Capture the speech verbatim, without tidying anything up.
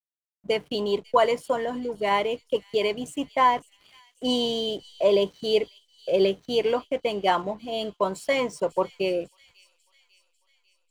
definir cuáles son los lugares que quiere visitar y elegir, elegir los que tengamos en consenso, porque